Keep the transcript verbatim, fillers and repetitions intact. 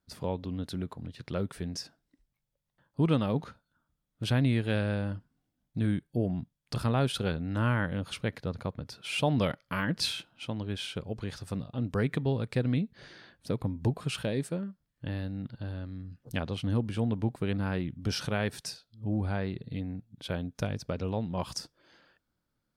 Het vooral doen natuurlijk omdat je het leuk vindt. Hoe dan ook, we zijn hier uh, nu om te gaan luisteren naar een gesprek dat ik had met Sander Aarts. Sander is uh, oprichter van de Unbreakable Academy. Hij heeft ook een boek geschreven. En um, ja, dat is een heel bijzonder boek waarin hij beschrijft hoe hij in zijn tijd bij de landmacht